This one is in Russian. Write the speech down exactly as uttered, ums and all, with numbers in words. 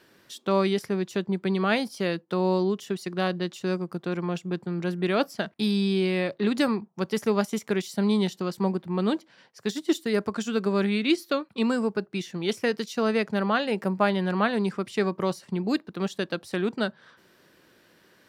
Что если вы чё-то не понимаете, то лучше всегда отдать человеку, который, может быть, там разберется. И людям, вот если у вас есть, короче, сомнения, что вас могут обмануть, скажите, что я покажу договор юристу, и мы его подпишем. Если этот человек нормальный, компания нормальная, у них вообще вопросов не будет, потому что это абсолютно